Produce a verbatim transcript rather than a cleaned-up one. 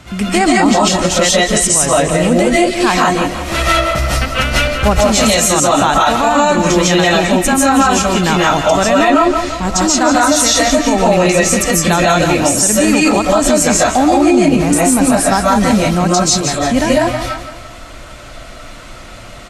Gde možeš prošetati svoje bermude i haljine? Počinje sezona parkova, druženja na kupicama, žurki na otvorenom, pa ćemo danas šetati po univerzitetskim gradovima u Srbiji u potrazi za omiljenim mestima za hvatanje noćnih leptira,